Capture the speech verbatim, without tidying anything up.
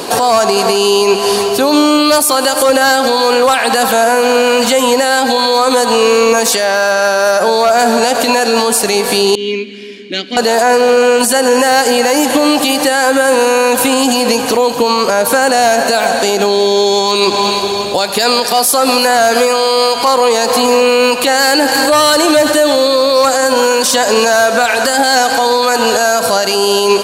خالدين ثم صدقناهم الوعد فأنجيناهم ومن نشاء وأهلكنا المسرفين لقد أنزلنا إليكم كتابا فيه ذكركم أفلا تعقلون وكم قصمنا من قرية كانت ظالمة وأنشأنا بعدها قوما آخرين